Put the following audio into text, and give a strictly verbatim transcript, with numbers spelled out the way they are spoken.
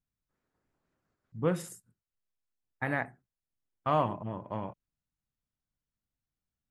بص، انا اه اه اه